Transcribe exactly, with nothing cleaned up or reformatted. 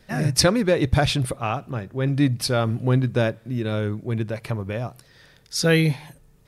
Yeah. Tell me about your passion for art, mate. When did um, when did that you know when did that come about? So